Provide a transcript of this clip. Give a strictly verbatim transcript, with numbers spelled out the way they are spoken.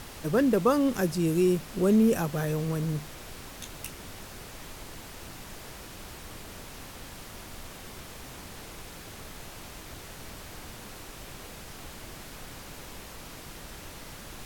daban-daban a jere wani a bayan wani.